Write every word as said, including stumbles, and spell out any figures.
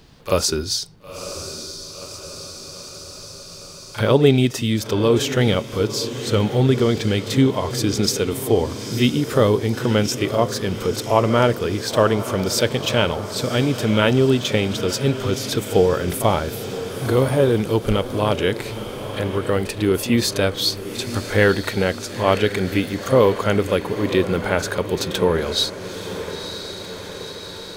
buses. I only need to use the low string outputs, so I'm only going to make two auxes instead of four. V E Pro increments the aux inputs automatically starting from the second channel, so I need to manually change those inputs to four and five. Go ahead and open up Logic, and we're going to do a few steps to prepare to connect Logic and V E Pro, kind of like what we did in the past couple tutorials.